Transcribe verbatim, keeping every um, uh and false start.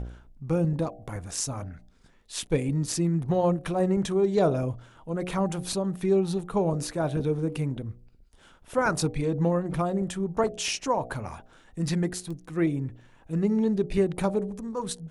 burned up by the sun. Spain seemed more inclining to a yellow, on account of some fields of corn scattered over the kingdom. France appeared more inclining to a bright straw colour, intermixed with green, and England appeared covered with the most